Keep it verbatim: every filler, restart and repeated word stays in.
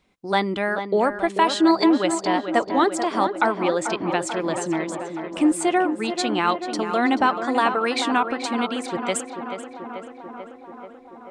lender, lender or professional in Wista that wants to help our real estate investor listeners, consider reaching out to learn about collaboration opportunities with this